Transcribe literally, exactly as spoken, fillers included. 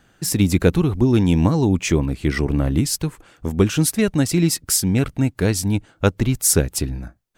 среди которых было немало ученых и журналистов, в большинстве относились к смертной казни отрицательно.